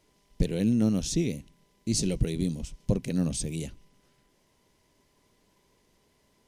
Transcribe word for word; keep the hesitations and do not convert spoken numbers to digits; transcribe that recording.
Pero él no nos sigue y se lo prohibimos porque no nos seguía.